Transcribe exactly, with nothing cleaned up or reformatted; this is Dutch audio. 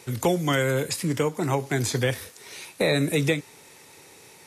De kom uh, stuurt ook een hoop mensen weg. En ik denk